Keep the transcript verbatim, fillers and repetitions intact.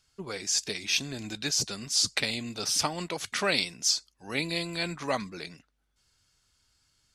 railway station in the distance came the sound of trains, ringing and rumbling.